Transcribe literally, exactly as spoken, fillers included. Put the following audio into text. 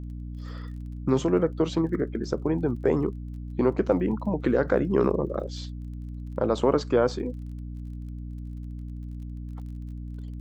no solo el actor significa que le está poniendo empeño, sino que también como que le da cariño, ¿no? A las, a las obras que hace.